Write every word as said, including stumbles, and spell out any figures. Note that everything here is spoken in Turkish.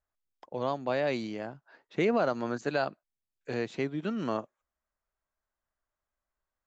Oran bayağı iyi ya. Şey var ama mesela, e, şey duydun mu?